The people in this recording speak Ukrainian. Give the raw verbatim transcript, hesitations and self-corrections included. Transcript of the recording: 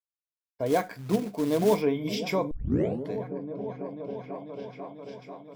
Та як думку не може ніщо бути.